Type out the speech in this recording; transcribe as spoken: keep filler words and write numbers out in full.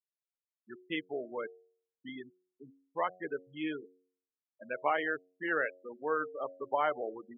your people would be instructed of you, and that by your Spirit, the words of the Bible would be